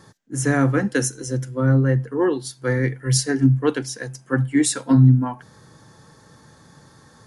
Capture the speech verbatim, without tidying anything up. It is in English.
There are vendors that violate rules by reselling products at producer-only markets.